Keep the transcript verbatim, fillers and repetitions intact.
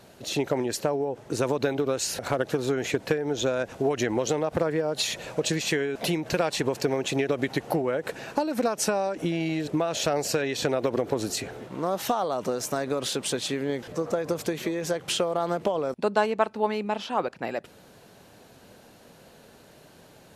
Nic się nikomu nie stało. Zawody endurance charakteryzują się tym, że łodzie można naprawiać. Oczywiście team traci, bo w tym momencie nie robi tych kółek, ale wraca i ma szansę jeszcze na dobrą pozycję. No fala to jest najgorszy przeciwnik. Tutaj to w tej chwili jest jak przeorane pole. Dodaje Bartłomiej Marszałek najlepszy.